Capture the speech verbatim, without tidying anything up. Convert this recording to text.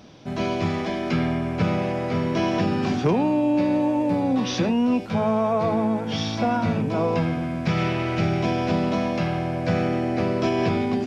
Tusen korsar nåd.